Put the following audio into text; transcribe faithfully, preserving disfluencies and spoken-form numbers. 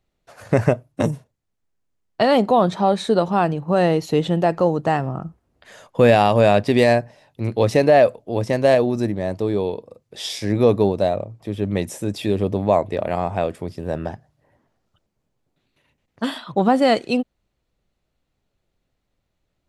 哎，那你逛超市的话，你会随身带购物袋吗？会啊会啊，这边嗯，我现在我现在屋子里面都有十个购物袋了，就是每次去的时候都忘掉，然后还要重新再买。我发现英